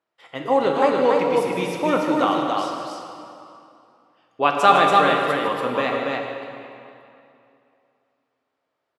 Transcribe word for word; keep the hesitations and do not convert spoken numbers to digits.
and order high-quality P C Bs for a few dollars. What's up, my friends? Welcome back.